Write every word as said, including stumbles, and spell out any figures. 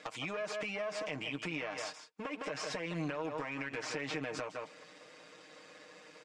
of U S P S and U P S. Make the same no-brainer decision as a